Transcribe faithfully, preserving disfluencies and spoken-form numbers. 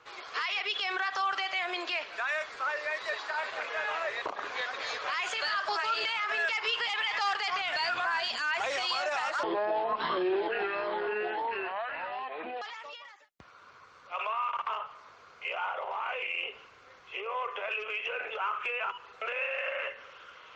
भाई अभी कैमरा तोड़ देते हम इनके। ऐसे बापू तुम दे, हम इनके भी कैमरे तोड़ देते हैं। भाई आज से ये यार भाई जियो टेलीविजन जाके आपने